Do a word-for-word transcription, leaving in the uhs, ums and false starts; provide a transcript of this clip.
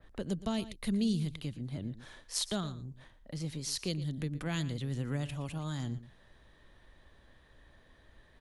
but the bite Camille had given him stung as if his skin had been branded with a red-hot iron.